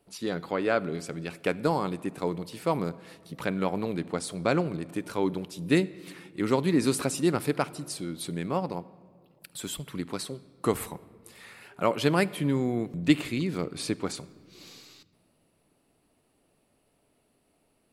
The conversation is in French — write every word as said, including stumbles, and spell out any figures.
incroyable, ça veut dire quatre dents, hein, les tétraodontiformes, qui prennent leur nom des poissons ballons, les tétraodontidés. Et aujourd'hui, les ostracidés ben, fait partie de ce, ce même ordre. Ce sont tous les poissons coffres. Alors, j'aimerais que tu nous décrives ces poissons.